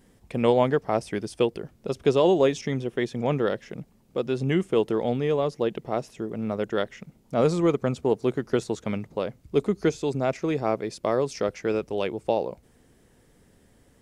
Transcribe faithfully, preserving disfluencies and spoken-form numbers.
can no longer pass through this filter. That's because all the light streams are facing one direction, but this new filter only allows light to pass through in another direction. Now this is where the principle of liquid crystals come into play. Liquid crystals naturally have a spiral structure that the light will follow.